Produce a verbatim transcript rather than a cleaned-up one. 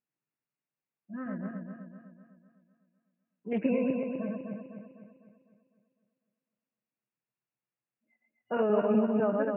你平呃，平时有那种